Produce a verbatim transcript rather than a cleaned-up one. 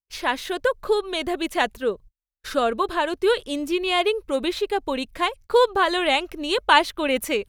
শাশ্বত খুব মেধাবী ছাত্র। সর্বভারতীয় ইঞ্জিনিয়ারিং প্রবেশিকা পরীক্ষায় খুব ভালো র‍্যাঙ্ক নিয়ে পাশ করেছে।